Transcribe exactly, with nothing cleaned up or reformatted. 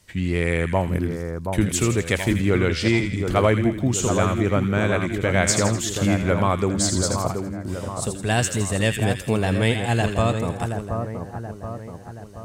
Puis, euh, bon, mais euh, bon, culture de café biologique, il travaille beaucoup sur l'environnement, la récupération, ce qui est le mandat aussi aux affaires. Sur place, les élèves mettront la main à la pâte en